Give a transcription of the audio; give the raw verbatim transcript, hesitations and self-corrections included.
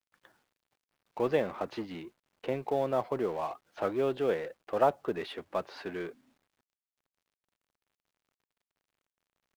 ごぜんはちじ、健康な捕虜は作業所へトラックで出発する。